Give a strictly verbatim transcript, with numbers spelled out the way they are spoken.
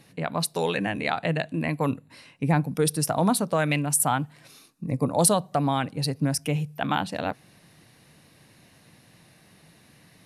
ja vastuullinen ja ed- niin kuin, ikään kuin pystyy sitä omassa toiminnassaan niin kuin osoittamaan ja sitten myös kehittämään siellä.